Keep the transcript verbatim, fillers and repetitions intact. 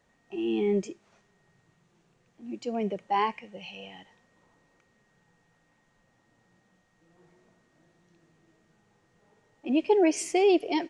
And you're doing the back of the head. And you can receive